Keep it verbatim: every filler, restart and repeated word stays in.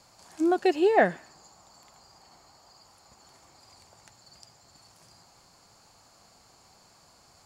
And look at here.